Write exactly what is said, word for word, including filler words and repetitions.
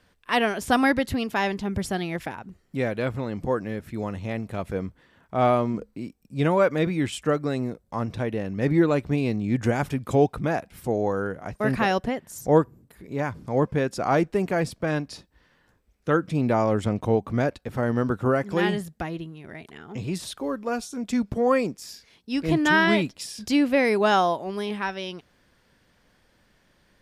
I don't know, somewhere between five and ten percent of your fab. Yeah, definitely important if you want to handcuff him. Um, you know what? Maybe you're struggling on tight end. Maybe you're like me and you drafted Cole Kmet for I think or Kyle I, Pitts or yeah or Pitts. I think I spent thirteen dollars on Cole Kmet if I remember correctly. That is biting you right now. He's scored less than two points. You in cannot two weeks. do very well only having